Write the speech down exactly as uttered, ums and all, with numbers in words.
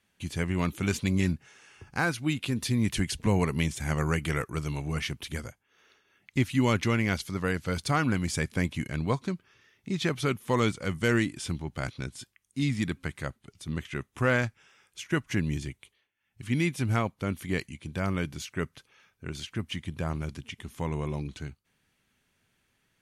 Thank you to everyone for listening in as we continue to explore what it means to have a regular rhythm of worship together. If you are joining us for the very first time, let me say thank you and welcome. Each episode follows a very simple pattern. It's easy to pick up. It's a mixture of prayer, scripture, and music. If you need some help, don't forget you can download the script. There is a script you can download that you can follow along to.